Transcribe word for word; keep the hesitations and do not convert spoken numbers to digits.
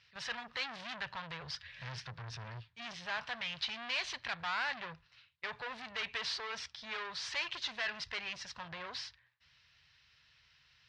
Você não tem vida com Deus. É isso que está aparecendo aí. Exatamente. E nesse trabalho, eu convidei pessoas que eu sei que tiveram experiências com Deus.